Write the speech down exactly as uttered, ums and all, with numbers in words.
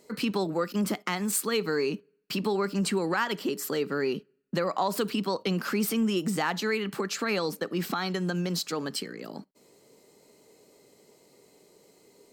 people working to end slavery, people working to eradicate slavery. There were also people increasing the exaggerated portrayals that we find in the minstrel material.